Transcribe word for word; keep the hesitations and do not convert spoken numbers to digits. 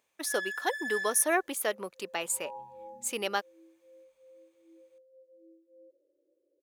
ছবিখন দুবছৰৰ পিছত মুক্তি পাইছে। চিনেমা